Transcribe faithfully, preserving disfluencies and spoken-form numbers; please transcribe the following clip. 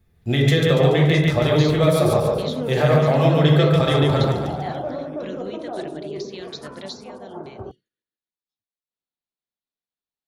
ନିଜେ ଦୌଡ଼ିଟି ଥରି ଉଠିବା ସହ ଏହାର ଅଣୁଗୁଡ଼ିକ ଥରି ଉଠନ୍ତି। Produïda per variacions de pressió del medi.